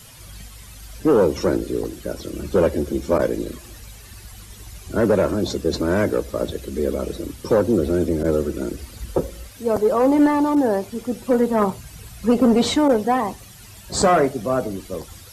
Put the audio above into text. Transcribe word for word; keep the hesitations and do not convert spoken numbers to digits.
We're old friends, you and Catherine. I feel I can confide in you. I've got a hunch that this Niagara project could be about as important as anything I've ever done. You're the only man on earth who could pull it off. We can be sure of that. Sorry to bother you folks.